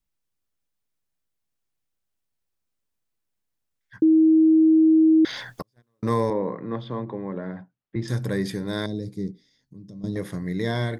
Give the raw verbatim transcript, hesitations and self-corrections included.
No, no son como las pizzas tradicionales que un tamaño familiar,